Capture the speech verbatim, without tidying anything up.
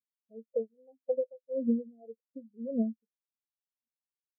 Mas teve umas colocações na hora de subir, né?